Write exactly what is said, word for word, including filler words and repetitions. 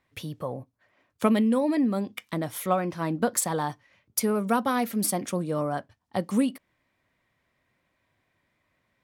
people. From a Norman monk and a Florentine bookseller to a rabbi from Central Europe, a Greek